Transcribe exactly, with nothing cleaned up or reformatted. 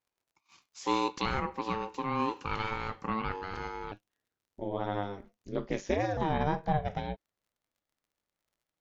Sí, claro, pues yo me quiero dedicar a programar o a lo que sea, la verdad, para que tenga